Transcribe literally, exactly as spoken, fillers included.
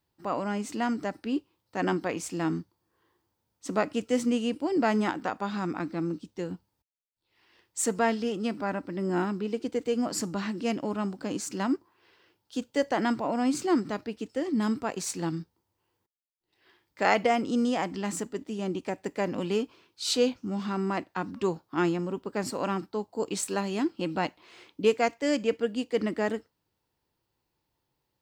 nampak orang Islam tapi tak nampak Islam. Sebab kita sendiri pun banyak tak faham agama kita. Sebaliknya para pendengar, bila kita tengok sebahagian orang bukan Islam, kita tak nampak orang Islam tapi kita nampak Islam. Keadaan ini adalah seperti yang dikatakan oleh Syekh Muhammad Abduh, ha, yang merupakan seorang tokoh Islah yang hebat. Dia kata dia pergi ke negara